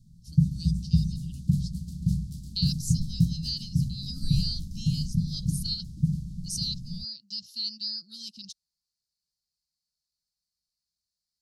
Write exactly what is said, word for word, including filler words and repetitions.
from Grand Canyon University. Absolutely. That is Uriel Diaz-Losa, the sophomore defender, really contributing.